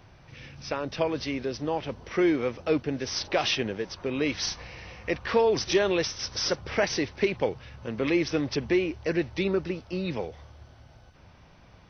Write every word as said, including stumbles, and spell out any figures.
Scientology does not approve of open discussion of its beliefs. It calls journalists suppressive people and believes them to be irredeemably evil.